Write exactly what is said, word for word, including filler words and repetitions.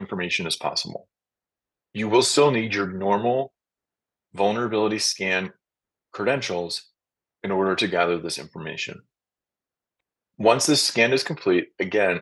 information as possible. You will still need your normal vulnerability scan credentials in order to gather this information. Once this scan is complete, again,